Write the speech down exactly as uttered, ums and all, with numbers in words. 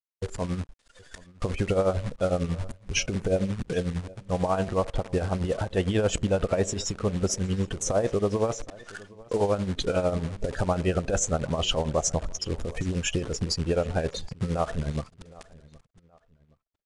vom Computer ähm, bestimmt werden. Im normalen Draft hat ja, haben die, hat ja jeder Spieler dreißig Sekunden bis eine Minute Zeit oder sowas. Und ähm, da kann man währenddessen dann immer schauen, was noch zur Verfügung steht. Das müssen wir dann halt im Nachhinein machen.